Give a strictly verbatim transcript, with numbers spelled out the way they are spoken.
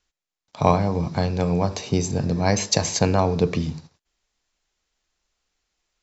However, I know what his advice just now would be.